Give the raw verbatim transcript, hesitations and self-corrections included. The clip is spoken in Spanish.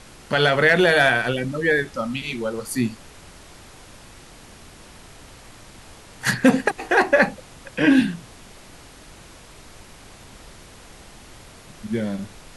palabrearle a la, a la novia de tu amigo, algo así. Ya.